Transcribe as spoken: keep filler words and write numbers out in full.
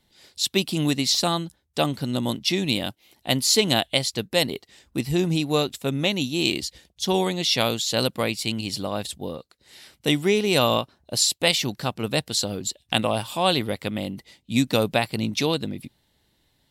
speaking with his son Duncan Lamont Junior and singer Esther Bennett, with whom he worked for many years, touring a show celebrating his life's work. They really are a special couple of episodes, and I highly recommend you go back and enjoy them if you